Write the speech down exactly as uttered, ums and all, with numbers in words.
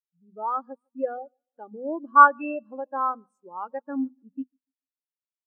विवाहस्य तमोभागे भवतां स्वागतम् इति।